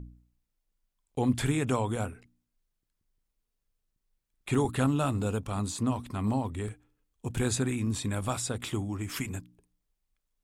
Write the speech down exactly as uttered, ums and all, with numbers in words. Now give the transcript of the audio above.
Om tre dagar. Kråkan landade på hans nakna mage och pressade in sina vassa klor i skinnet.